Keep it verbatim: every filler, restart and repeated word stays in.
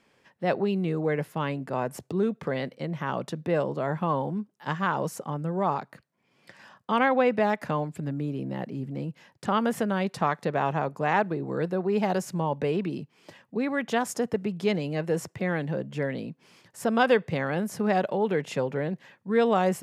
that we knew where to find God's blueprint in how to build our home, a house on the rock. On our way back home from the meeting that evening, Thomas and I talked about how glad we were that we had a small baby. We were just at the beginning of this parenthood journey. Some other parents who had older children realized